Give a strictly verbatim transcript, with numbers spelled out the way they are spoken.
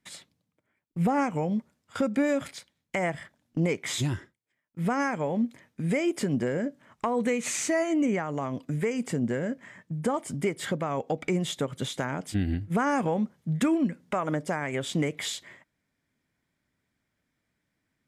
Waarom gebeurt er niks? Ja. Waarom, wetende, al decennia lang wetende dat dit gebouw op instorten staat, mm-hmm. waarom doen parlementariërs niks?